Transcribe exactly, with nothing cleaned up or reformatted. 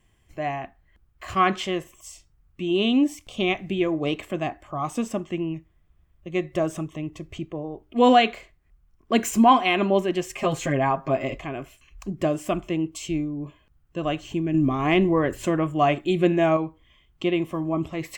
that conscious beings can't be awake for that process. Something, like, it does something to people. Well, like, like small animals, it just kills straight out, but it kind of does something to the, like, human mind where it's sort of like, even though getting from one place